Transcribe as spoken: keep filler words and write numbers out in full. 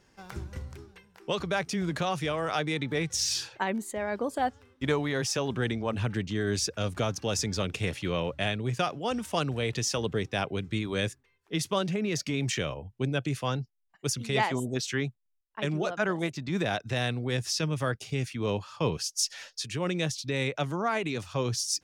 Welcome back to the Coffee Hour. I'm Andy Bates. I'm Sarah Gulseth. You know, we are celebrating one hundred years of God's Blessings on K F U O, and we thought one fun way to celebrate that would be with a spontaneous game show. Wouldn't that be fun? With some K F U O yes. history? I and what better this. way to do that than with some of our K F U O hosts? So joining us today, a variety of hosts